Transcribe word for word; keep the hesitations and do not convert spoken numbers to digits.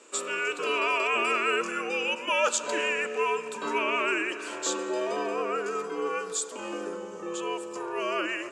Stay time, you must keep on trying. Smile when storms of crying.